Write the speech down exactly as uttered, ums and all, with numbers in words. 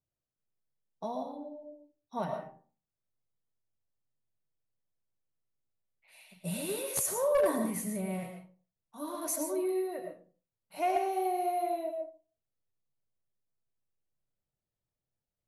ああ、はい。ええ、そうなんですね。ああ、そういう、へえ、